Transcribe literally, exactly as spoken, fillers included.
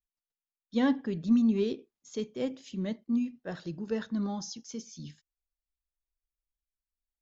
Bien que diminuée, cette aide fut maintenue par les gouvernements successifs.